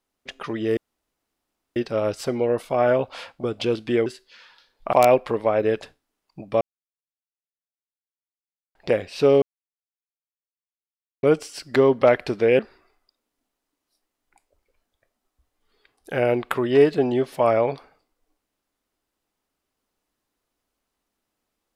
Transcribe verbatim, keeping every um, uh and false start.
create a similar file, but just be a file provided by. Okay, so let's go back to there and create a new file.